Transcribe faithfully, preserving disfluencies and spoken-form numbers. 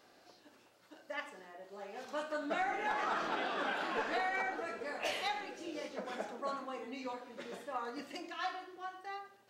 That's an added layer. But the murder, murder, every teenager wants to run away to New York and be a star. You think I didn't want that?